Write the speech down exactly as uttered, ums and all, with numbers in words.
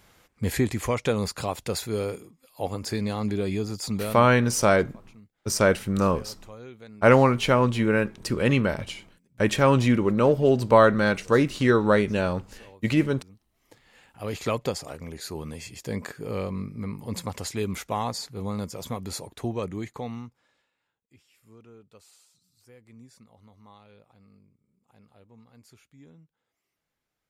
Mir fehlt die Vorstellungskraft, dass wir auch in zehn Jahren wieder hier sitzen werden. Fine, aside, aside from those. I don't want to challenge you to any match. I challenge you to a no-holds-barred match right here, right now. You can even... Aber ich glaube das eigentlich so nicht. Ich denke, ähm, uns macht das Leben Spaß. Wir wollen jetzt erstmal bis Oktober durchkommen. Ich würde das sehr genießen, auch nochmal ein, ein Album einzuspielen.